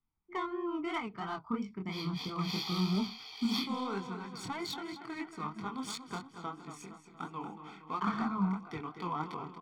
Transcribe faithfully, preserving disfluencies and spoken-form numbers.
かんぐらいから恋しくなりますよ、和食も。そうですよね。最初のいっかげつは楽しかったんですよ。あの、若かったっていうのと、あと、